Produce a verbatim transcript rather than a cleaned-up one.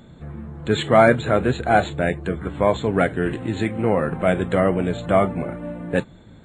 describes how this aspect of the fossil record is ignored by the Darwinist dogma